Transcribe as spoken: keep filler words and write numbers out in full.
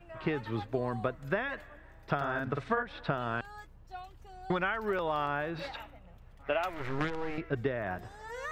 kids was born, but that time, the first time, when I realized that I was really a dad.